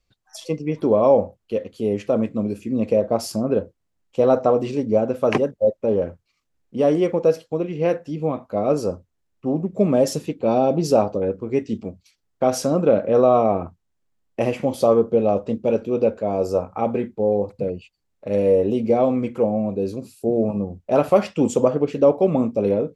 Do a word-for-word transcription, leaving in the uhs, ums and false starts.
Assistente virtual, que é, que é justamente o nome do filme, né, que é a Cassandra, que ela estava desligada fazia década já. E aí acontece que quando eles reativam a casa, tudo começa a ficar bizarro, tá ligado? Porque, tipo, Cassandra, ela é responsável pela temperatura da casa, abre portas, é, ligar um micro-ondas, um forno. Ela faz tudo, só basta você dar o comando, tá ligado?